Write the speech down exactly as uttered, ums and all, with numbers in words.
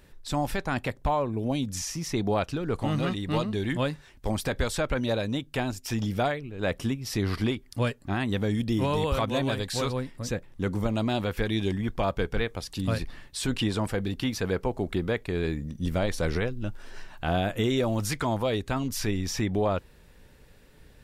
Si on fait en quelque part loin d'ici, ces boîtes-là, là, qu'on mm-hmm, a, les boîtes mm-hmm, de rue, oui. Puis on s'est aperçu la première année que quand c'est l'hiver, la clé, c'est gelé. Oui. Hein? Il y avait eu des, oui, des oui, problèmes oui, avec oui, ça. Oui, oui, oui. Le gouvernement avait fait rire de lui pas à peu près parce que oui. ceux qui les ont fabriqués, ils savaient pas qu'au Québec, euh, l'hiver, ça gèle. Là. Euh, et on dit qu'on va étendre ces, ces boîtes.